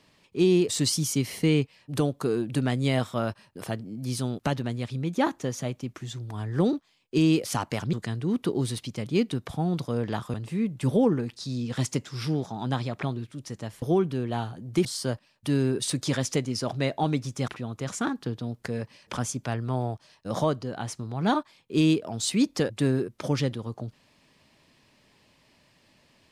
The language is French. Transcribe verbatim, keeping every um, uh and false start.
Et ceci s'est fait donc de manière, euh, enfin disons pas de manière immédiate, ça a été plus ou moins long. Et ça a permis, aucun doute, aux hospitaliers de prendre la revue du rôle qui restait toujours en arrière-plan de toute cette affaire, rôle de la défense de ce qui restait désormais en Méditerranée, plus en Terre Sainte, donc euh, principalement Rhodes à ce moment-là, et ensuite de projets de reconquête.